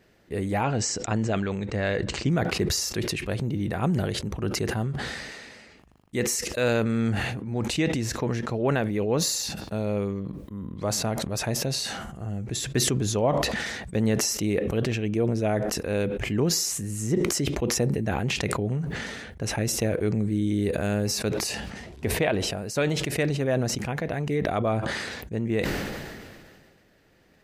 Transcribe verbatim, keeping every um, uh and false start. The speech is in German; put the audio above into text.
Jahresansammlung der Klimaclips durchzusprechen, die die Abendnachrichten produziert haben. Jetzt ähm, mutiert dieses komische Coronavirus. Äh, was sagt, was heißt das? Äh, bist du, bist du besorgt, wenn jetzt die britische Regierung sagt, äh, plus siebzig Prozent in der Ansteckung? Das heißt ja irgendwie, äh, es wird gefährlicher. Es soll nicht gefährlicher werden, was die Krankheit angeht, aber wenn wir